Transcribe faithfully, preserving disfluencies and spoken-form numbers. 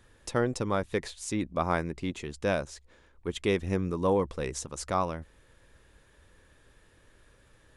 turned to my fixed seat behind the teacher's desk, which gave him the lower place of a scholar.